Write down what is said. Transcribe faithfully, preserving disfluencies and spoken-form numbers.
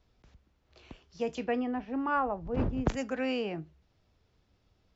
я тебя не нажимала выйди из игры